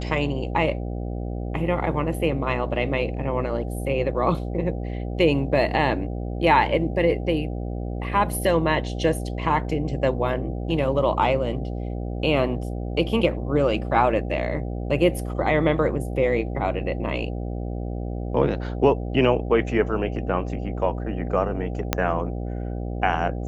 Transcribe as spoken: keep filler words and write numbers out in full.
tiny. I I don't I want to say a mile, but I might I don't want to like say the wrong thing. But um yeah, and but it, they have so much just packed into the one, you know, little island, and it can get really crowded there. Like it's I remember it was very crowded at night. Oh yeah. Well, you know, if you ever make it down to Hikkaku, you gotta make it down at